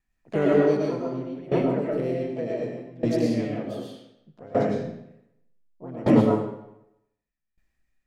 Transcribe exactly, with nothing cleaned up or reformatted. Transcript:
Pero yo creo que eh, PlayStation dos me parece un equipo